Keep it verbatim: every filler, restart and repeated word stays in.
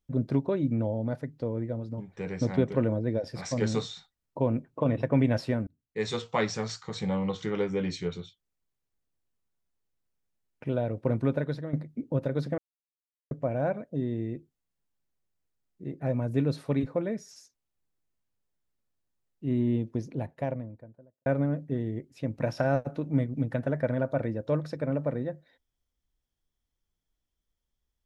algún truco y no me afectó, digamos, no, no tuve Interesante. problemas de gases Es que con, esos, con, con esa combinación. esos paisas cocinan unos frijoles deliciosos. Claro, por ejemplo, otra cosa que me, otra cosa que me preparar, eh, eh, además de los frijoles, eh, pues la carne, me encanta la carne, eh, siempre asada, to- me, me encanta la carne a la parrilla, todo lo que se carne a la parrilla,